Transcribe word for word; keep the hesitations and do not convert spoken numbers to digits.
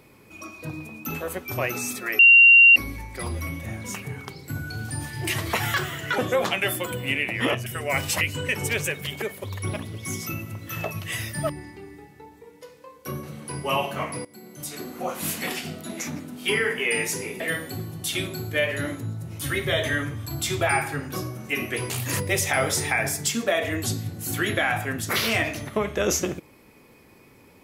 Perfect place to raise. Go live in Pass now. What a wonderful community, guys, for watching. This was a beautiful house. Welcome to what? Here is a two bedroom, three bedroom, two bathrooms in Big. This house has two bedrooms, three bathrooms, and no, it doesn't.